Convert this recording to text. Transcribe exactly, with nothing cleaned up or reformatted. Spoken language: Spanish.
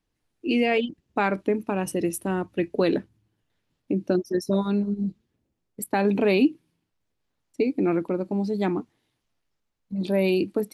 y de ahí parten para hacer esta precuela. Entonces son, está el rey, ¿sí? Que no recuerdo cómo se llama. El rey, pues